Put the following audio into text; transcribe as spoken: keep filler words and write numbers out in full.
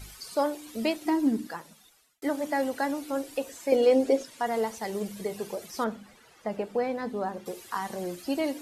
son beta-glucanos. Los beta-glucanos son excelentes para la salud de tu corazón, ya que pueden ayudarte a reducir el